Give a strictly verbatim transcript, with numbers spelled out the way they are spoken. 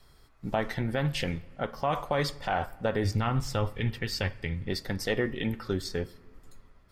By convention, a clockwise path that is non-self-intersecting is considered inclusive.